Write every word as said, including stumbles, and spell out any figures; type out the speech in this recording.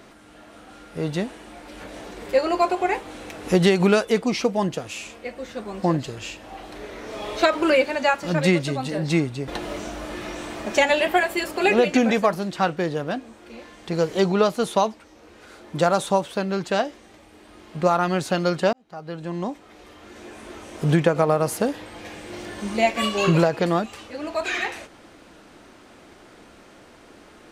এই যে এগুলো কত করে? এই যে এগুলো একুশশো পঞ্চাশ। একুশশো পঞ্চাশ সবগুলো এখানে যা আছে সব একুশশো পঞ্চাশ। জি জি জি চ্যানেল রেফারেন্স ইউজ করলে বিশ পার্সেন্ট ছাড় পেয়ে যাবেন। ঠিক আছে, এগুলো আছে সফট, যারা সফট স্যান্ডেল চায়, একটু আরামের স্যান্ডেল চায় তাদের জন্য দুইটা কালার আছে, black and gold, black and white. এগুলো কত করে?